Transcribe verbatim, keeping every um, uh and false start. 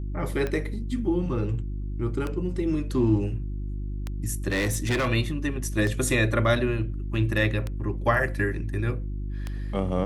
Ah, foi até que de boa, mano. Meu trampo não tem muito estresse. Geralmente não tem muito estresse. Tipo assim, é trabalho com entrega pro quarter, entendeu? Aham.